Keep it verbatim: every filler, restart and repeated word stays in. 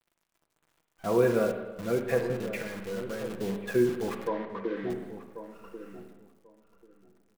However, no passenger trains are available to or from Cremorne.